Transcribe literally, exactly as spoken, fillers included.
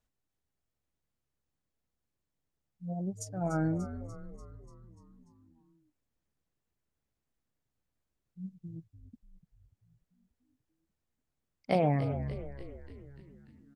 Olha só, hein? É,